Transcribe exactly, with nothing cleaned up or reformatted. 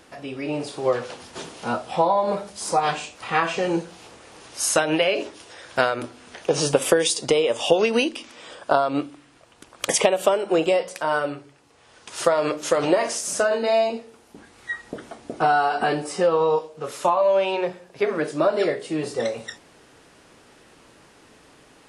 The readings for uh, Palm slash Passion Sunday. Um, this is the first day of Holy Week. Um, it's kind of fun. We get um, from from next Sunday uh, until the following. I can't remember if it's Monday or Tuesday.